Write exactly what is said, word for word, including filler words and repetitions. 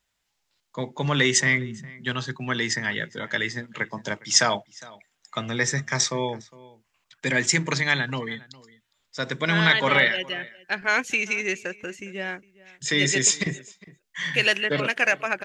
¿Cómo, cómo le dicen? Yo no sé cómo le dicen allá, pero acá le dicen recontrapisado. Cuando le haces caso, pero al cien por ciento a la novia. O sea, te ponen una Ah, ya, correa. ya, ya. Ajá, sí, sí, exacto, sí, ya. Sí, Ya, ya sí, te sí. entiendo. Que le, le pone Pero, una carrapa acá.